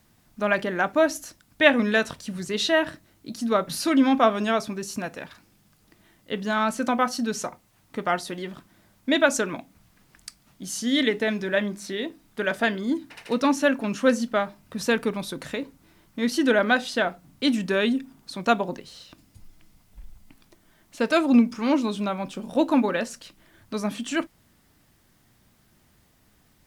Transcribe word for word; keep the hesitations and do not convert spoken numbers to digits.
dans laquelle la poste perd une lettre qui vous est chère et qui doit absolument parvenir à son destinataire. Eh bien, c'est en partie de ça que parle ce livre, mais pas seulement. Ici, les thèmes de l'amitié, de la famille, autant celles qu'on ne choisit pas que celles que l'on se crée, mais aussi de la mafia et du deuil, sont abordées. Cette œuvre nous plonge dans une aventure rocambolesque, dans un futur